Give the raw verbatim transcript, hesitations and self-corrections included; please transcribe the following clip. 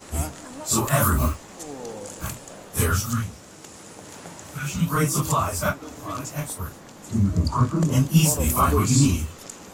So everyone, there's Green. Fashion grade supplies backed by an expert. And you can quickly and easily find what you need.